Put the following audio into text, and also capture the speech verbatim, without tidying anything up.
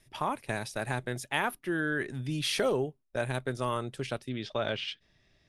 podcast that happens after the show that happens on twitch dot t v slash